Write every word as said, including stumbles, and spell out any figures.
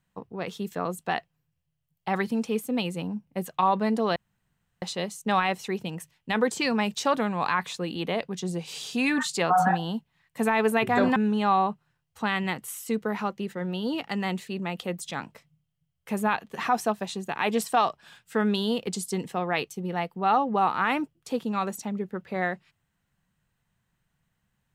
what he feels, but everything tastes amazing. It's all been delicious. No, I have three things. Number two, my children will actually eat it, which is a huge deal to me because I was like, I'm not a meal plan that's super healthy for me and then feed my kids junk. Because that, how selfish is that? I just felt, for me, it just didn't feel right to be like, well, well, I'm taking all this time to prepare